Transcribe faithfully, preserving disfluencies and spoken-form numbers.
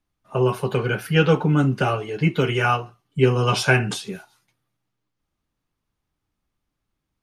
a la fotografia documental i editorial i a la docència.